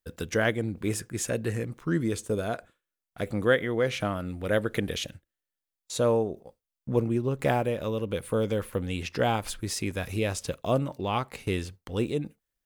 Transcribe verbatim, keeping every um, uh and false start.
The dragon basically said to him previous to that, I can grant your wish on whatever condition. So when we look at it a little bit further from these drafts, we see that he has to unlock his blatant